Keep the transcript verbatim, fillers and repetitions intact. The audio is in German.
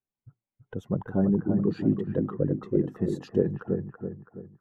dass man keinen Unterschied in der Qualität feststellen kann.